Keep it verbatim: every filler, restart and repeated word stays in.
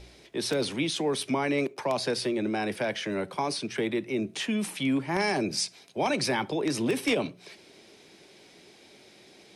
It says resource mining, processing, and manufacturing are concentrated in too few hands. One example is lithium.